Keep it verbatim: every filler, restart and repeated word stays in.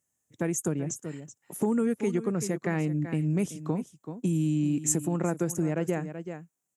Historias. historias. Fue un novio que fue un yo conocí acá en, en México, en México y, y se fue un rato a estudiar allá. allá